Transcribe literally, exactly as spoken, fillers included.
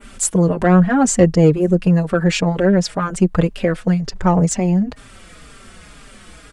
"It's the little brown house," said Davy, looking over her shoulder as Phronsie put it carefully into Polly's hand.